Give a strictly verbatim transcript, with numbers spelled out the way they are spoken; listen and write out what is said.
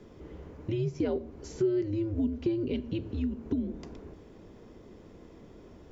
Li Xiao, Sir Lim Boon Keng, and Ip Yiu Tung.